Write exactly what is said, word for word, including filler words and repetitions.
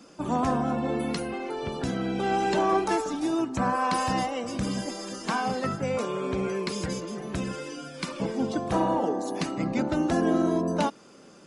On this Yuletide holiday, won't you pause and give a little thought?